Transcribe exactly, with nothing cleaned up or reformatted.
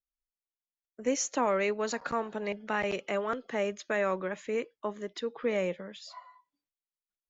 This story was accompanied by a one-page biography of the two creators.